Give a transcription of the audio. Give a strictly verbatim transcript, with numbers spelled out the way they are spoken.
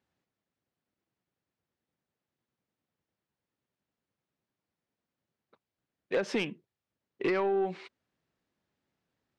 Assim, eu